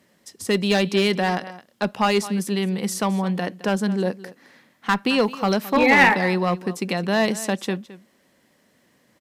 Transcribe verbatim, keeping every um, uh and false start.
So the idea that a pious Muslim is someone that doesn't look happy or colourful yeah. or very well put together is such a